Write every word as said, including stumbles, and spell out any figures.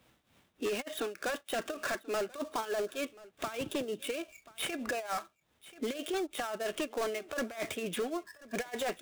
यह सुनकर चतुर खटमल तो पालंग के पाई के नीचे छिप गया, लेकिन चादर के कोने पर बैठी जूं राजा